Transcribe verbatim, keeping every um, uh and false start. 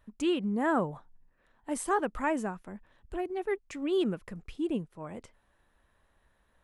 Indeed, no. I saw the prize offer, but I'd never dream of competing for it.